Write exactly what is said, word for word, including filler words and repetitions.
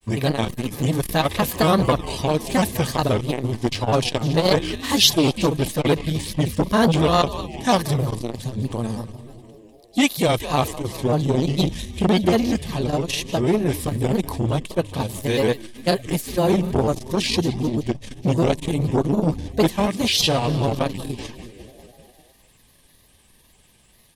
میگن عزیزین سرپرستان با پادکست خبری روز چهارشنبه هشتم اکتبر سال بیست بیست و پنج را تقدیم حضورتان میکنم. یکی از هفت اسرائیلی که به دلیل تلاش برای رساندن کمک به غزه در اسرائیل بازداشت شده بود میگوید که این گروه به طرز شرم‌آوری